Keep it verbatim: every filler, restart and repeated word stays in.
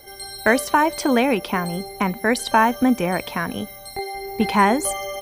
first five Tulare County, and first five Madera County. Because